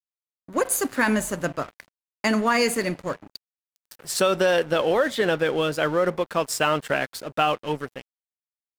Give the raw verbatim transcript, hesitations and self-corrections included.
What's the premise of the book, and why is it important? So the, the origin of it was I wrote a book called Soundtracks about overthinking.